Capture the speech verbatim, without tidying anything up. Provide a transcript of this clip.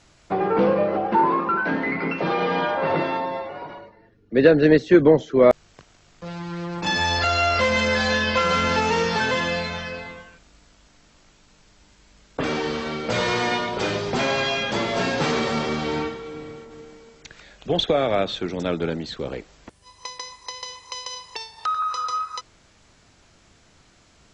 Mesdames et messieurs, bonsoir. Bonsoir à ce journal de la mi-soirée.